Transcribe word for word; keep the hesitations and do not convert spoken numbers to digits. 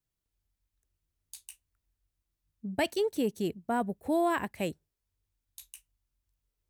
Baƙin keke babu kowa a kai.